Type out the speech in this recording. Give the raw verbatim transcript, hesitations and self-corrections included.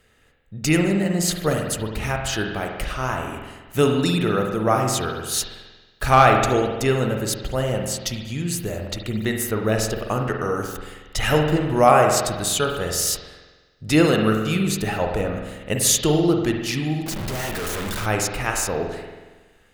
Dylan and his friends were captured by Kai, the leader of the Risers. Kai told Dylan of his plans to use them to convince the rest of Underearth to help him rise to the surface. Dylan refused to help him and stole a bejeweled dagger from Kai's castle.